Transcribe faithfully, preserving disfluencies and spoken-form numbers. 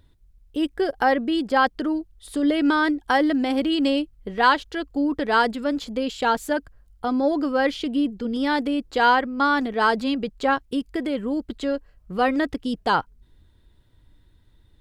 इक अरबी जातरू, सुलेमान अल महरी ने राश्ट्रकूट राजवंश दे शासक अमोघवर्ष गी दुनिया दे चार म्हान राजें बिच्चा इक दे रूप च वर्णत कीता।